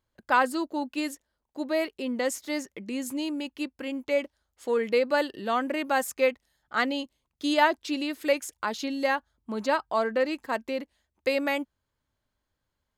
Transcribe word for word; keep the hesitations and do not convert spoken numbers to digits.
काजू cookies, Kuber industries Disney Mickey printed foldable laundry basket आनी कीया चिली फ्लेक्स आशिल्ल्या म्हज्या ऑर्डरी खातीर पेमेंट